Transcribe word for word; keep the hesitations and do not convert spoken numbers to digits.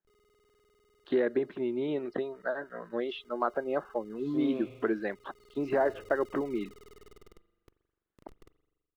que é bem pequenininho, não tem, né, não, não enche, não mata nem a fome. Um Sim. milho, por exemplo, quinze reais tu pega por um milho.